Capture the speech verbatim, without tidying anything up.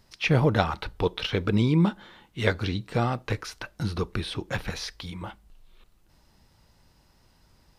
Čeho dát potřebným, jak říká text z dopisu Efeským.